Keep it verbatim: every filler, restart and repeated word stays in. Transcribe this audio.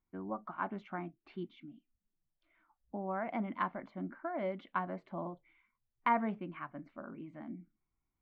what God was trying to teach me. Or in an effort to encourage, I was told, everything happens for a reason.